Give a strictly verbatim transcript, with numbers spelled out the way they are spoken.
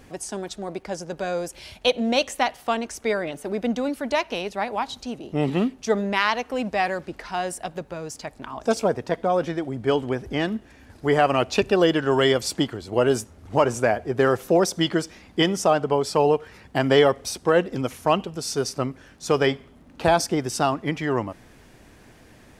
It's so much more because of the bows. It makes that fun experience that we've been doing for decades, right? Watching T V. Mm-hmm. Dramatically better because of the Bose technology. That's right. The technology that we build within, we have an articulated array of speakers. What is, what is that? There are four speakers inside the Bose Solo, and they are spread in the front of the system, so they cascade the sound into your room.